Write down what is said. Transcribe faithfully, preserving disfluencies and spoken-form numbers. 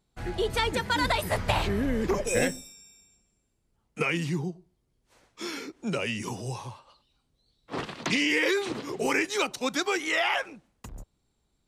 イチャイチャパラダイスって。え？内容内容は言えん。俺にはとても言えん。